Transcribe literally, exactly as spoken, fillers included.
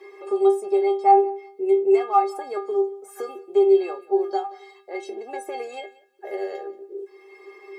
yapılması gereken ne varsa yapılsın deniliyor burada. Şimdi meseleyi